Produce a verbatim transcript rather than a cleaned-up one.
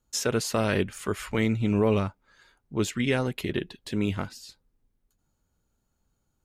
set aside for Fuengirola was reallocated to Mijas.